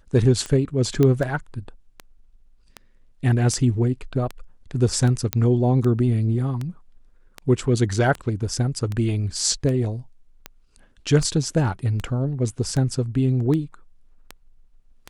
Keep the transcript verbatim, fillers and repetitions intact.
that his fate was to have acted. And as he waked up to the sense of no longer being young, which was exactly the sense of being stale, just as that, in turn, was the sense of being weak.